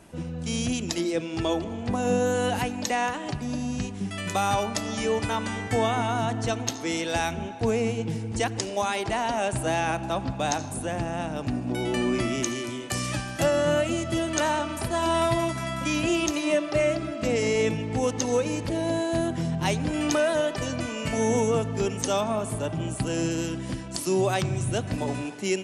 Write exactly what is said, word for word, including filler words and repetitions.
Kỷ niệm mộng mơ anh đã đi, bao nhiêu năm qua chẳng về làng quê, chắc ngoài đã già tóc bạc da mồi. Ơi thương làm sao kỷ niệm êm đềm của tuổi thơ, anh mơ từng mùa cơn gió giật dơ, dù anh giấc mộng thiên